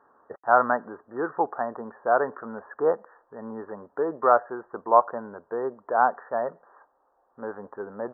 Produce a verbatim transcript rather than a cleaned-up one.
How to make this beautiful painting starting from the sketch, then using big brushes to block in the big dark shapes, moving to the mid